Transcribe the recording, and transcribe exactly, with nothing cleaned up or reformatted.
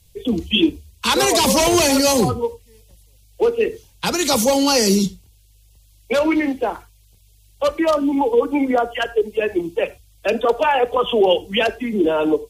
America for one yo. What is America for one way? No winter. Obi onu mo onu wi ati atem dia ni nte. Entokwa e koso wo wi ati nyina no.